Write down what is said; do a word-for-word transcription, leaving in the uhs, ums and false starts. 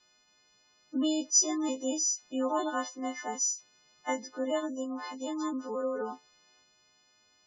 Biyettiamagis, yuɣal ɣef Nafas. Ad ggulleɣ di Muḥdi Ambururu.